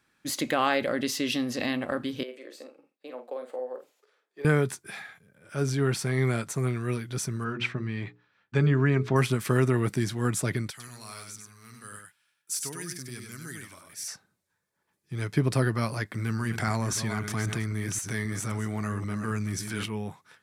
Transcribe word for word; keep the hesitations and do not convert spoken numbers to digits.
to guide our decisions and our behaviors and, you know, going forward. You know, it's, as you were saying that, something really just emerged from me. Then you reinforced it further with these words like internalize and remember. Stories can be a memory device. You know, people talk about like memory palace, you know, planting these things that we want to remember in these visual